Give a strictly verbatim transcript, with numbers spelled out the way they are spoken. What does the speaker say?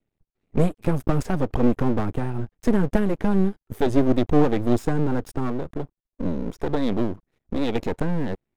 Mais quand vous pensez à votre premier compte bancaire, tu sais, dans le temps à l'école, là, vous faisiez vos dépôts avec vos scènes dans la petite enveloppe. Hum, c'était bien beau. Mais avec le temps,